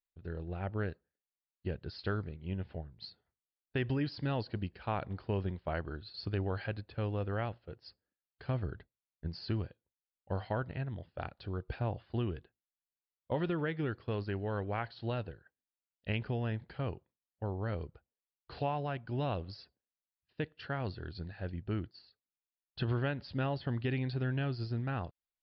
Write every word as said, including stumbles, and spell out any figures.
of their elaborate yet disturbing uniforms. They believed smells could be caught in clothing fibers, so they wore head-to-toe leather outfits covered in suet or hard animal fat to repel fluid. Over their regular clothes, they wore a waxed leather, ankle-length coat or robe, claw-like gloves, thick trousers, and heavy boots to prevent smells from getting into their noses and mouths.